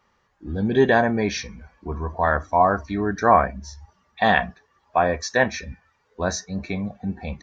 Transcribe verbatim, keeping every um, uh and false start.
Limited animation would require far fewer drawings and, by extension, less inking and painting.